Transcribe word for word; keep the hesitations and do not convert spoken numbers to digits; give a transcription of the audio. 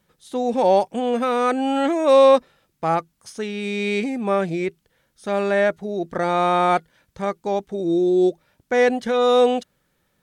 สู่หอกหันปักสีมหิตสแลผู้ปราดทะก็ผูกเป็นเชิง